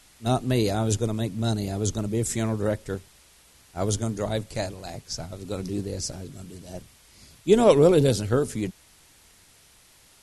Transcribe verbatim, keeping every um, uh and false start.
Not me. I was going to make money. I was going to be a funeral director. I was going to drive Cadillacs. I was going to do this. I was going to do that. You know, it really doesn't hurt for you